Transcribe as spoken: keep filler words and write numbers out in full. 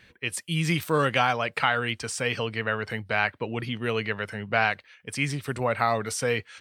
It's easy for a guy like Kyrie to say he'll give everything back, but would he really give everything back? It's easy for Dwight Howard to say